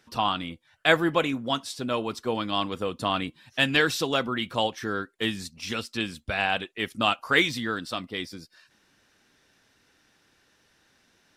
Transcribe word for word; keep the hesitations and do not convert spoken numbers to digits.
Ohtani. Everybody wants to know what's going on with Ohtani, and their celebrity culture is just as bad, if not crazier in some cases.